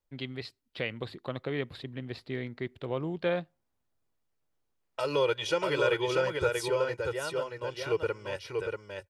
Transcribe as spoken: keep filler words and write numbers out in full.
Anche invest- cioè, è impossi- quando ho capito è possibile investire in criptovalute. Allora, diciamo che la Allora, diciamo che la regolamentazione italiana regolamentazione non ce lo italiana non ce lo permette. permette.